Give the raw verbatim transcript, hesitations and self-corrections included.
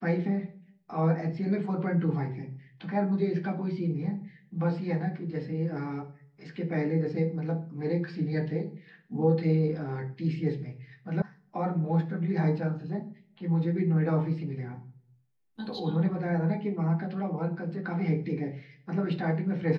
Five है और HCL में फोर पॉइंट टू फाइव है। तो खैर मुझे इसका कोई सीन नहीं है। बस ये है ना कि जैसे अ, इसके पहले जैसे मतलब मेरे एक सीनियर थे, वो थे टीसीएस में, मतलब, और मोस्ट प्रोबेबली हाई चांसेस है कि मुझे भी नोएडा ऑफिस ही मिलेगा। तो अच्छा। उन्होंने बताया था ना कि वहाँ का थोड़ा वर्क कल्चर काफी हेक्टिक है, मतलब स्टार्टिंग में फ्रेश